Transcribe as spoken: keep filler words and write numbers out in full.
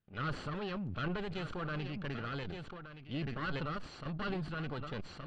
నా సమయం దండగ చేసుకోవడానికి ఇక్కడికి రాలేదు. ఈ పాత్ర సంపాదించడానికి వచ్చాను.